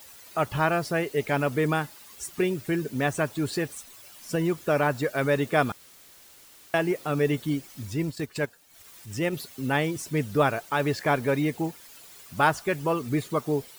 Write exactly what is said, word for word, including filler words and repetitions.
अठारह सय एकानब्बेमा Springfield, Massachusetts, संयुक्त राज्य अमेरिकामा इटाली अमेरिकी जिम शिक्षक जेम्स नाइस्मिथद्वारा आविष्कार गरिएको बास्केटबल विश्वको